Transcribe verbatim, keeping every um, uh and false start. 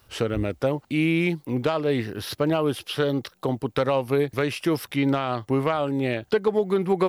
Sheremetę. I dalej wspaniały sprzęt komputerowy, wejściówki na pływalnię. Tego mógłbym długo